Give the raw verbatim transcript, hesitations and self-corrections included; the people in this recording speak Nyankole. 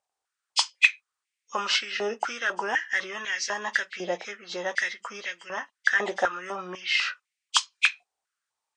Omushaija orikwiragura ariyo nazaana akapiira k'ebigyere akarikwiragura kandi kamuri omu maisho.